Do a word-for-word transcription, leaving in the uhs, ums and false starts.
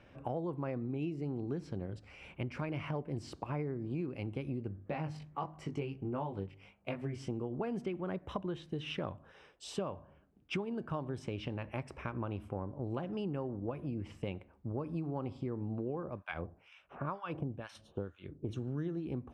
all of my amazing listeners and trying to help inspire you and get you the best up-to-date knowledge every single Wednesday when I publish this show. So join the conversation at Expat Money Forum. Let me know what you think, what you want to hear more about, how I can best serve you. It's really important